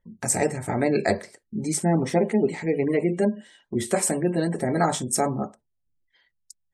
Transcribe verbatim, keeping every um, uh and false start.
اساعدها في اعمال الاكل، دي اسمها مشاركه، ودي حاجه جميله جدا ويستحسن جدا ان انت تعملها عشان تساعد بعض.